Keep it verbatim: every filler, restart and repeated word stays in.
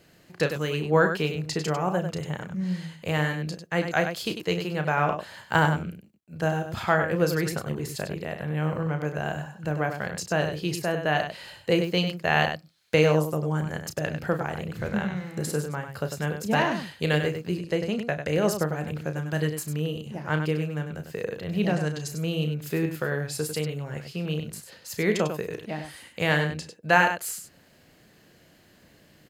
actively working to draw them to him. Mm. And I, I keep thinking about um, the part, it was recently we studied it, and I don't remember the, the reference, but he said that they think that Baal's the one that's been providing for them. Mm. This is my Cliff's Notes, yeah. but you know, they, they they think that Baal's providing for them, but it's me. Yeah. I'm giving them the food. And he yeah. doesn't just mean food for sustaining life. He means spiritual food. Yeah. And that's